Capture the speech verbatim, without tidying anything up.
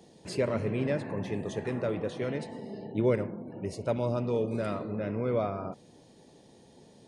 Sierras de Minas, con ciento setenta habitaciones, y bueno, les estamos dando una, una nueva